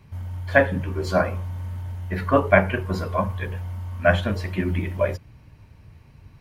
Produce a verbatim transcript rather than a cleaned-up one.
Threatened to resign if Kirkpatrick was appointed National Security Adviser.